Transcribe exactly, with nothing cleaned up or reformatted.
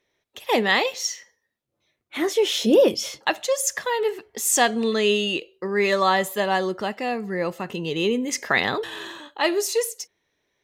G'day, mate. How's your shit? I've just kind of suddenly realised that I look like a real fucking idiot in this crown. I was just